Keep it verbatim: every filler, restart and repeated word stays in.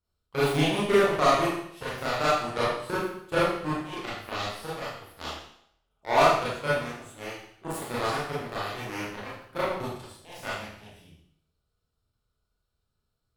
قزوینی کے مطابق شہزادہ ادب صرف چند ترکی الفاظ سے واقف تھا اور بچپن میں اس نے اس زبان کے مطالعے میں بہت کم دلچسپی ظاہر کی تھی۔